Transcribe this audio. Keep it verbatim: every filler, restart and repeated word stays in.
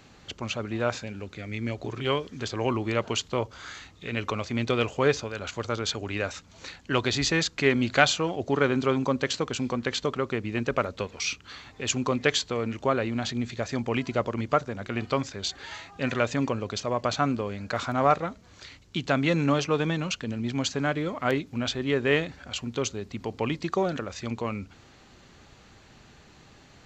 responsabilidad en lo que a mí me ocurrió, desde luego lo hubiera puesto en el conocimiento del juez o de las fuerzas de seguridad. Lo que sí sé es que mi caso ocurre dentro de un contexto que es un contexto creo que evidente para todos. Es un contexto en el cual hay una significación política por mi parte en aquel entonces en relación con lo que estaba pasando en Caja Navarra, y también no es lo de menos que en el mismo escenario hay una serie de asuntos de tipo político en relación con